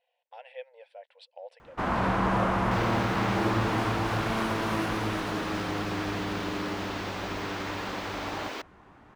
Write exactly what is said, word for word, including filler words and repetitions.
On him, the effect was altogether...